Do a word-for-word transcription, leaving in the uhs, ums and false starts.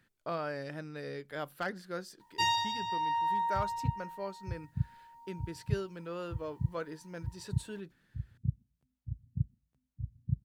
Og øh, han øh, har faktisk også kigget på min profil. Der er også tit, man får sådan en, en besked med noget, hvor, hvor det, er sådan, man, det er så tydeligt.